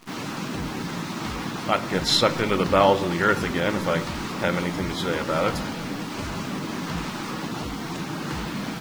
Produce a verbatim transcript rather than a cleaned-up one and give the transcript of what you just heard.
not get sucked into the bowels of the earth again if I have anything to say about it.